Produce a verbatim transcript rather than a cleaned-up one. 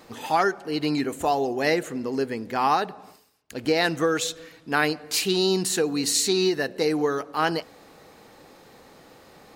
heart, leading you to fall away from the living God. Again, verse nineteen, so we see that they were unable